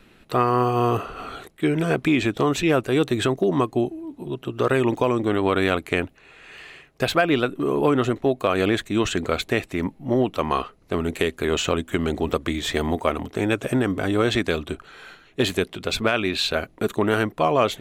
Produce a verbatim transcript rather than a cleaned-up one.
Ta, kyllä nämä biisit on sieltä. Jotenkin se on kumma, kun, kun tuota, reilun kolmenkymmenen vuoden jälkeen tässä välillä Oinosen Pukaan ja Liski Jussin kanssa tehtiin muutama tämmöinen keikka, jossa oli kymmenkunta biisiä mukana, mutta ei näitä enempää jo esitelty, esitetty tässä välissä. Et kun näihin palasi